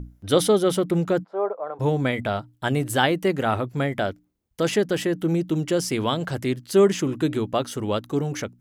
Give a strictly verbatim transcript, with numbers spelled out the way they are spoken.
जसो जसो तुमकां चड अणभव मेळटा आनी जायते ग्राहक मेळटात, तशे तशे तुमी तुमच्या सेवांखातीर चड शुल्क घेवपाक सुरवात करूंक शकतात.